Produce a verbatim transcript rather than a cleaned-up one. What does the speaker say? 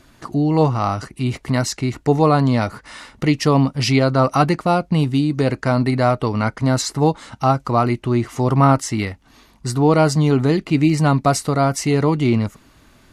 úlohách, ich kňazských povolaniach, pričom žiadal adekvátny výber kandidátov na kňazstvo a kvalitu ich formácie. Zdôraznil veľký význam pastorácie rodín,